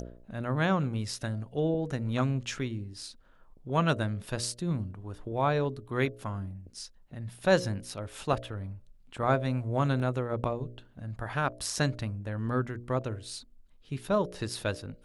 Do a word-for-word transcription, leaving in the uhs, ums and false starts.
and around me stand old and young trees, one of them festooned with wild grapevines, and pheasants are fluttering, driving one another about, and perhaps scenting their murdered brothers. He felt his pheasant